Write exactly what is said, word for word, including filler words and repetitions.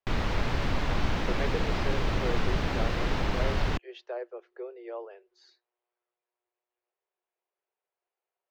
The mechanism for this diamond requires a huge type of goniol lens.